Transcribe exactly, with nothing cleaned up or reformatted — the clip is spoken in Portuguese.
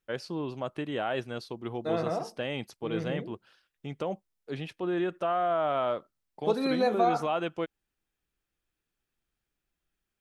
diversos materiais, né, sobre robôs Aham. assistentes, por Uhum. exemplo. Então, a gente poderia estar Poderia construindo eles levar. lá depois.